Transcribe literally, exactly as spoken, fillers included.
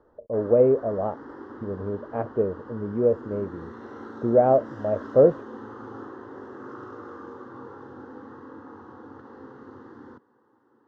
away a lot when he was active in the U S Navy. Throughout my first